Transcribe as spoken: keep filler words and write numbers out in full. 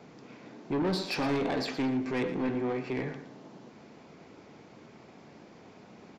You must try ice cream bread when you are here.